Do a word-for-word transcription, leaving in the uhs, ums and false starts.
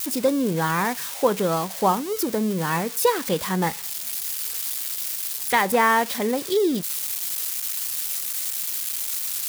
自己的女儿或者皇族的女儿嫁给他们。大家成了一